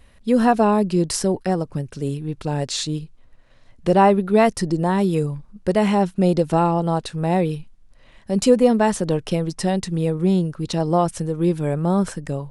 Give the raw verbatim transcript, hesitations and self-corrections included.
"You have argued so eloquently," replied she, "that I regret to deny you, but I have made a vow not to marry, until the ambassador can return to me a ring which I lost in the river a month ago."